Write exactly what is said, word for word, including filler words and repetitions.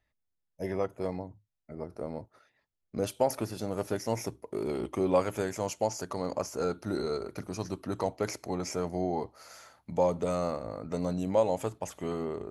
Exactement, exactement. Mais je pense que c'est une réflexion, c'est, euh, que la réflexion, je pense, c'est quand même assez, euh, plus, euh, quelque chose de plus complexe pour le cerveau euh, bah, d'un, d'un animal, en fait, parce que